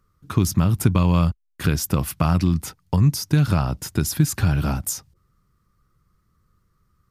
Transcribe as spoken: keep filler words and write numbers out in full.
Markus Marzebauer, Christoph Badelt und der Rat des Fiskalrats.